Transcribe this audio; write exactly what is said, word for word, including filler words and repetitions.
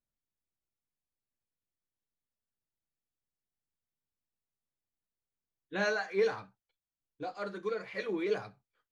لا لا يلعب. لا اردا جولر حلو ويلعب.